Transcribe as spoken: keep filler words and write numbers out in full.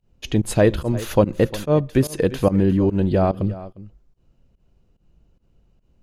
den Zeitraum von etwa bis etwa Millionen Jahren.